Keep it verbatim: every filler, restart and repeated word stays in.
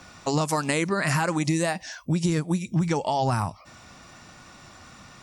love our neighbor. And how do we do that? We give, we, we go all out.